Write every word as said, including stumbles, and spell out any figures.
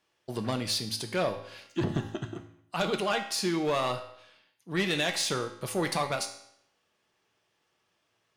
the money seems to go. I would like to uh, read an excerpt before we talk about